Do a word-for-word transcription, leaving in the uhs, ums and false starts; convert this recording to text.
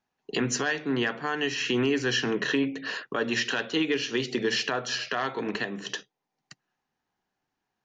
Im Zweiten Japanisch-Chinesischen Krieg war die strategisch wichtige Stadt stark umkämpft.